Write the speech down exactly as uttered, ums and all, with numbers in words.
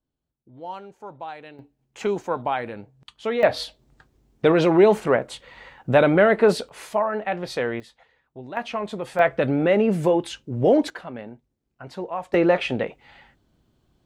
One for Biden, two for Biden. So yes, there is a real threat that America's foreign adversaries will latch on to the fact that many votes won't come in until after Election Day.